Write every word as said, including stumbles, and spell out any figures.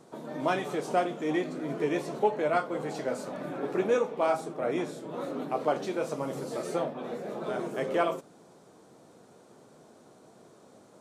manifestar interesse, interesse em cooperar com a investigação. O primeiro passo para isso, a partir dessa manifestação, né, é que ela